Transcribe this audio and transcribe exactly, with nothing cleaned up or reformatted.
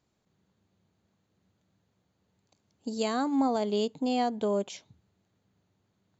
я малолетняя дочь